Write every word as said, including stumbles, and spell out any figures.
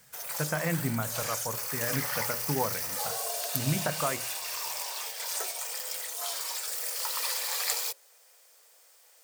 tätä ensimmäistä raporttia ja nyt tätä tuoreinta, niin mitä kaikki